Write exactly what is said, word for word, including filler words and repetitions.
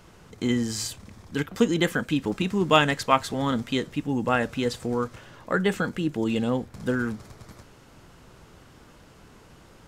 is they're completely different people. People who buy an Xbox One and P people who buy a P S four are different people, you know. They're